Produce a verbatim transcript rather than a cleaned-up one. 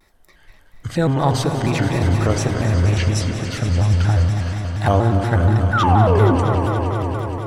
The film also featured impressive animation scenes from longtime Alan Freeman and Jimmy Page.